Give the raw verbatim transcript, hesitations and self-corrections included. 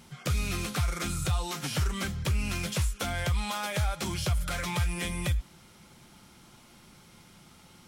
Қарыз алып жүрмеппін, чистая моя душа в кармане нет.